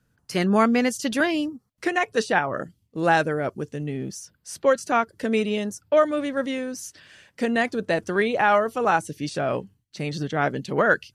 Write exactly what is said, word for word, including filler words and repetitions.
ten more minutes to dream. Connect the shower. Lather up with the news, sports talk, comedians, or movie reviews. Connect with that three-hour philosophy show. Change the drive into work